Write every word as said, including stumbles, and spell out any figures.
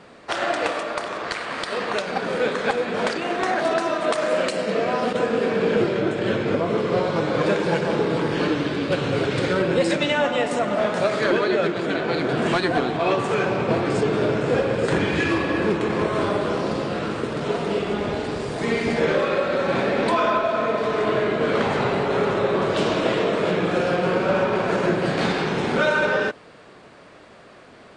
Если меня нет, сам. Пойдем, пойдем.